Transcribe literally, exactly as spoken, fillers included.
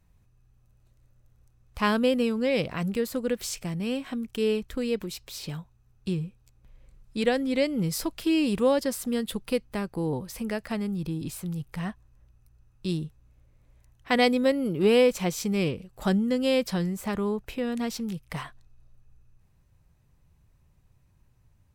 다음의 내용을 안교 소그룹 시간에 함께 토의해 보십시오. 일. 이런 일은 속히 이루어졌으면 좋겠다고 생각하는 일이 있습니까? 이. 하나님은 왜 자신을 권능의 전사로 표현하십니까?